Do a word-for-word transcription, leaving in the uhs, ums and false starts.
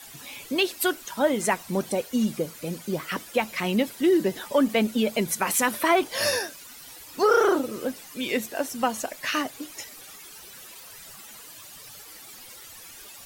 Nicht so toll, sagt Mutter Igel, denn ihr habt ja keine Flügel. Und wenn ihr ins Wasser fallt, brrr, wie ist das Wasser kalt.